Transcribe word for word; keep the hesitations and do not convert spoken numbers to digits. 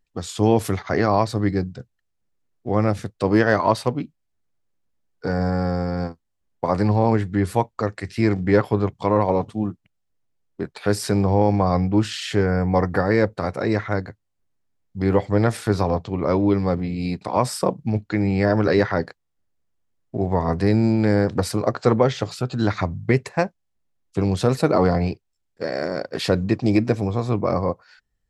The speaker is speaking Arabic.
بس هو في الحقيقة عصبي جدا، وانا في الطبيعي عصبي. آه بعدين هو مش بيفكر كتير، بياخد القرار على طول. بتحس ان هو ما عندوش آه، مرجعية بتاعت اي حاجة. بيروح منفذ على طول، اول ما بيتعصب ممكن يعمل اي حاجة. وبعدين آه، بس من اكتر بقى الشخصيات اللي حبيتها في المسلسل، او يعني آه، شدتني جدا في المسلسل بقى،